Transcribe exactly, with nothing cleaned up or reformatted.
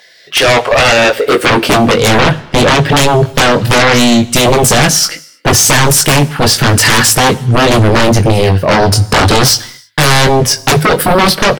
job of evoking the era. The opening felt very Demons-esque. The soundscape was fantastic, really reminded me of old Dudders. And I thought for the most part